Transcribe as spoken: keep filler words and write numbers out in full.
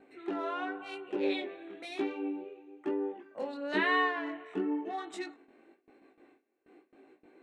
Longing in me, oh life, won't you